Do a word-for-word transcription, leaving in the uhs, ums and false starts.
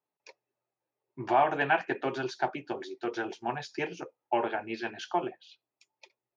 Va ordenar que tots els capítols i tots els monestirs organitzen escoles.